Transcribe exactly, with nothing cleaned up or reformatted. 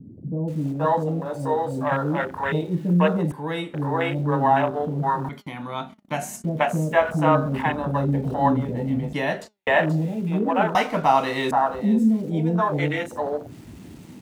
bells and whistles, bells and whistles are, are great, but it's great, great, reliable form of camera that, that steps up kind of like the quality of the image you get. get. And what I like about it is, about it is even though it is old,